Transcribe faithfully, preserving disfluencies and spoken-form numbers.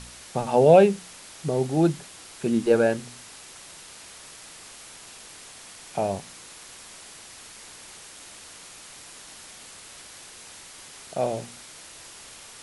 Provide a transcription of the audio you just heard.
في هاواي، موجود في اليابان. اه. اه.